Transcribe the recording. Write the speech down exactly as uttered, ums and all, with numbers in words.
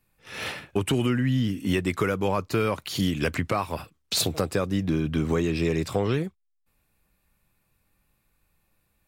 Autour de lui, il y a des collaborateurs qui, la plupart, sont interdits de, de voyager à l'étranger.